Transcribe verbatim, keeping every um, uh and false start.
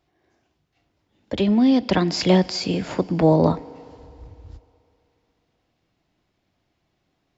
прямые трансляции футбола